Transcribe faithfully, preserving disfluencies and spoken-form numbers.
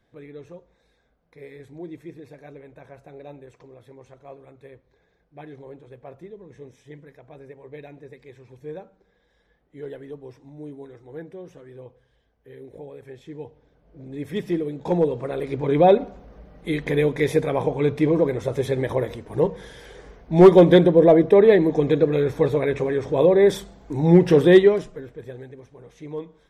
Peligroso, que es muy difícil sacarle ventajas tan grandes como las hemos sacado durante varios momentos de partido, porque son siempre capaces de volver antes de que eso suceda. Y hoy ha habido pues muy buenos momentos, ha habido eh, un juego defensivo difícil o incómodo para el equipo rival, y creo que ese trabajo colectivo es lo que nos hace ser mejor equipo, ¿no? Muy contento por la victoria y muy contento por el esfuerzo que han hecho varios jugadores, muchos de ellos, pero especialmente pues bueno, Simon.